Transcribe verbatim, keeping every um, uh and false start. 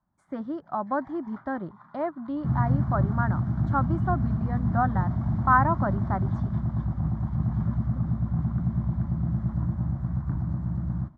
ସେହି ଅବଧି ଭିତରେ ଏଫ୍ ଡି ଆଇ ପରିମାଣ ଛବିଶ ବିଲିୟନ ଡଲାର ପାର କରିସାରିଛି।